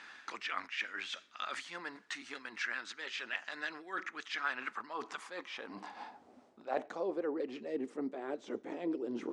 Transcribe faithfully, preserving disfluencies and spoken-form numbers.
junctures of human-to-human transmission, and then worked with China to promote the fiction that COVID originated from bats or pangolins